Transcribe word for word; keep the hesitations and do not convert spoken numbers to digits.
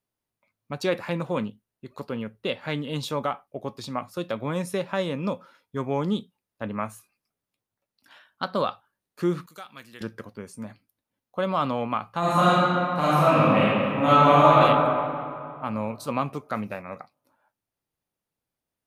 間違えて肺の方に行くことによって肺に炎症が起こってしまう。そういった誤嚥性肺炎の予防になります。あとは空腹が紛れるってことですね。これもあの、まあ、炭酸、炭酸のね、お腹の方で、あの、ちょっと満腹感みたいなのが